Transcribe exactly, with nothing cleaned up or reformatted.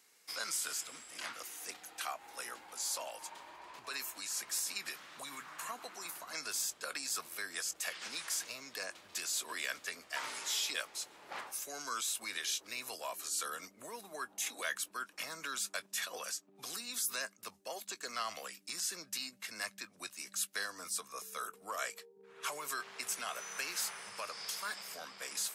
fence system and a thick top layer of basalt. But if we succeeded, we would probably find the studies of various techniques aimed at disorienting enemy ships. Former Swedish naval officer and World War Two expert Anders Atellis believes that the Baltic anomaly is indeed connected with the experiments of the Third Reich. However, it's not a base, but a platform base